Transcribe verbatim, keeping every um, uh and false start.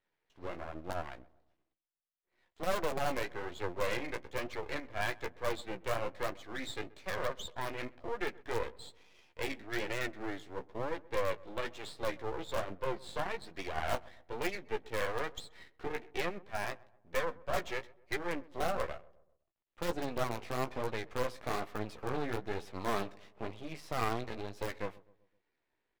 went online. Florida lawmakers are weighing the potential impact of President Donald Trump's recent tariffs on imported goods. Adrian Andrews report that legislators on both sides of the aisle believe the tariffs could impact their budget here in Florida. President Donald Trump held a press conference earlier this month when he signed an executive